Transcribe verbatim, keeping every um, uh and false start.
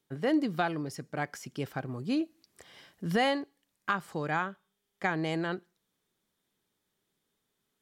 δεν τη βάλουμε σε πράξη και εφαρμογή, δεν αφορά κανέναν